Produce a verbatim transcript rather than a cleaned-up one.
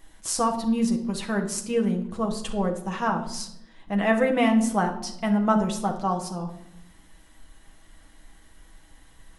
Soft music was heard stealing close towards the house, and every man slept, and the mother slept also.